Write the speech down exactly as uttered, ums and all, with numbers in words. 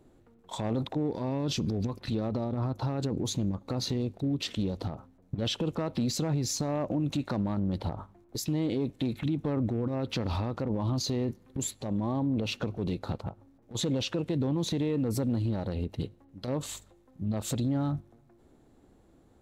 खालिद को आज वो वक्त याद आ रहा था जब उसने मक्का से कूच किया था। लश्कर का तीसरा हिस्सा उनकी कमान में था। इसने एक टेकड़ी पर घोड़ा चढ़ाकर वहां से उस तमाम लश्कर को देखा था। उसे लश्कर के दोनों सिरे नजर नहीं आ रहे थे। दफ, नफरियां